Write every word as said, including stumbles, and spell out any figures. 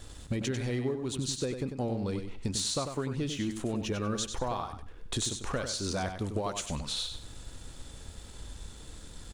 Major Hayward was mistaken only in suffering his youthful and generous pride to suppress his active watchfulness.